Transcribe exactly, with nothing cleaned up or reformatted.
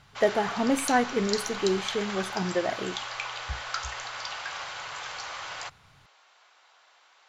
that a homicide investigation was underway.